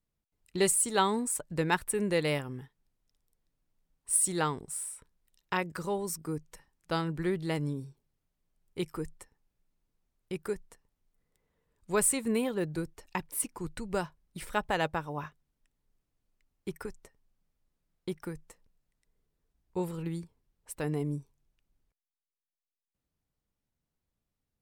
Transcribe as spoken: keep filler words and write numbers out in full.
Le silence de Martine Delerme. Silence, à grosses gouttes, dans le bleu de la nuit. Écoute, écoute. Voici venir le doute, à petits coups tout bas, il frappe à la paroi. Écoute, écoute. Ouvre-lui, c'est un ami.